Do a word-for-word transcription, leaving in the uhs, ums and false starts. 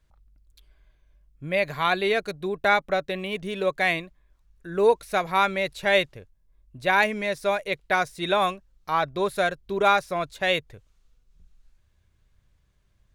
मेघालयक दूटा प्रतिनिधिलोकनि लोकसभामे छथि, जाहिमे सँ एकटा शिलॉङ्ग आ दोसर तुरा सँ छथि।